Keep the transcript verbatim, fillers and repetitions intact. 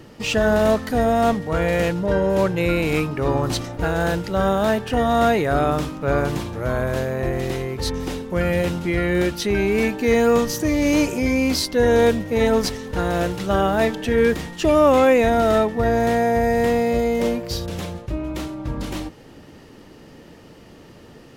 shall come when morning dawns and light triumphant breaks, when beauty gilds the eastern hills and life to joy awakes.